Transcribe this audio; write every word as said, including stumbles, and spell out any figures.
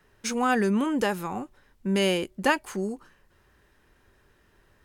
joint le monde d'avant, mais d'un coup,